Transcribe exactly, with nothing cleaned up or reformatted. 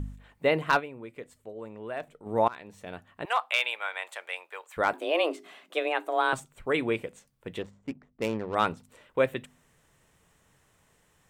then having wickets falling left, right and centre, and not any momentum being built throughout the innings, giving up the last three wickets for just sixteen runs, where for